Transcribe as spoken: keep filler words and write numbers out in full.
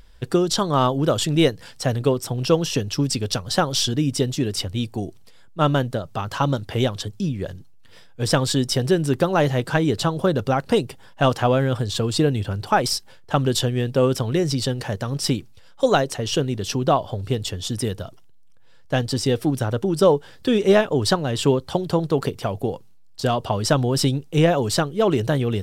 歌唱啊、舞蹈训练，才能够从中选出几个长相实力兼具的潜力股，慢慢的把他们培养成艺人。而像是前阵子刚来台开演唱会的 Blackpink， 还有台湾人很熟悉的女团 Twice， 他们的成员都是从练习生开始当起，后来才顺利的出道，红遍全世界的。但这些复杂的步骤对于 A I 偶像来说通通都可以跳过，只要跑一下模型， A I 偶像要脸蛋有脸